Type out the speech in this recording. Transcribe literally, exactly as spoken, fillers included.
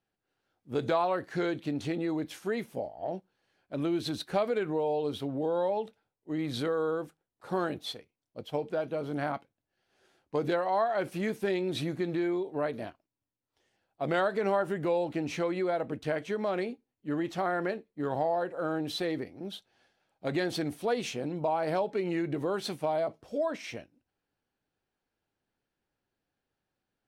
The dollar could continue its free fall and lose its coveted role as a world reserve currency. Let's hope that doesn't happen. But there are a few things you can do right now. American Hartford Gold can show you how to protect your money, your retirement, your hard-earned savings against inflation by helping you diversify a portion